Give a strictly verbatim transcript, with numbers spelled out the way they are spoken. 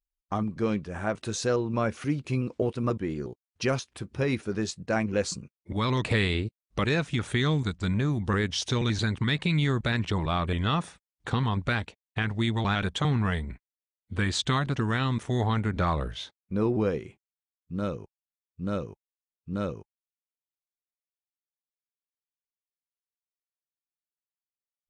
I'm going to have to sell my freaking automobile just to pay for this dang lesson. Well, okay, but if you feel that the new bridge still isn't making your banjo loud enough, come on back, and we will add a tone ring. They start at around four hundred dollars. No way. No. No. No.